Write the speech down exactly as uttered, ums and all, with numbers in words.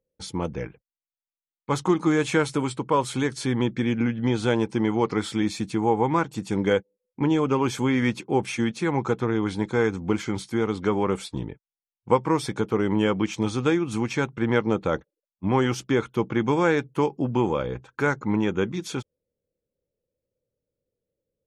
модель. Поскольку я часто выступал с лекциями перед людьми, занятыми в отрасли сетевого маркетинга, мне удалось выявить общую тему, которая возникает в большинстве разговоров с ними. Вопросы, которые мне обычно задают, звучат примерно так. Мой успех то прибывает, то убывает. Как мне добиться